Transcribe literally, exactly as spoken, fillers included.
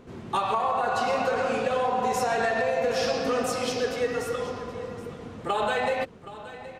A ka da tjetër i lam disa elemente shumë të rëndësishme tjetës tonë. Prandaj ne